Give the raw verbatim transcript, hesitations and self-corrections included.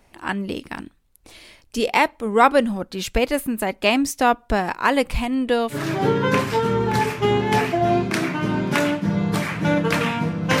Anlegern. Die App Robinhood, die spätestens seit GameStop äh, alle kennen dürfen,